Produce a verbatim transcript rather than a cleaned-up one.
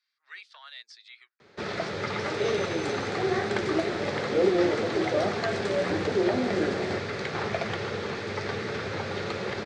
refinance it. You could.